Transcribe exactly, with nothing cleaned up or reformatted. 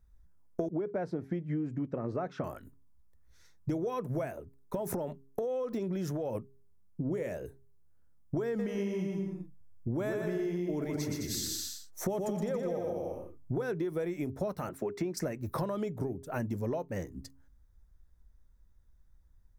or wey person fit use do transaction. The word wealth come from Old English word well, wey mean well-being or riches. For today's world, wealth dey very important for things like economic growth and development.